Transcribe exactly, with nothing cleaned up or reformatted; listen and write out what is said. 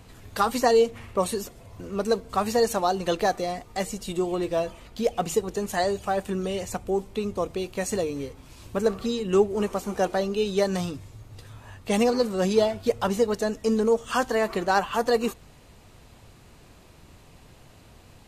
काफ़ी सारे प्रोसेस मतलब काफ़ी सारे सवाल निकल के आते हैं ऐसी चीज़ों को लेकर कि अभिषेक बच्चन साई-फाई फिल्म में सपोर्टिंग तौर पे कैसे लगेंगे, मतलब कि लोग उन्हें पसंद कर पाएंगे या नहीं। कहने का मतलब वही है कि अभिषेक बच्चन इन दोनों हर तरह का किरदार, हर तरह की